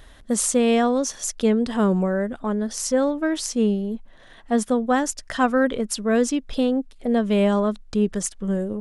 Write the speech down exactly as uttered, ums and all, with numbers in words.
The sails skimmed homeward on a silver sea as the west covered its rosy pink in a veil of deepest blue.